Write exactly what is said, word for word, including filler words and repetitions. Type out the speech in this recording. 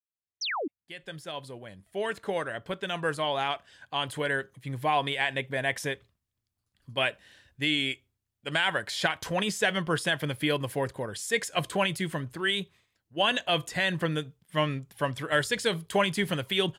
get themselves a win. Fourth quarter, I put the numbers all out on Twitter. If you can follow me at Nick Van Exit. But the the Mavericks shot twenty-seven percent from the field in the fourth quarter, six of twenty-two from three, one of ten from the from from th- or six of twenty-two from the field,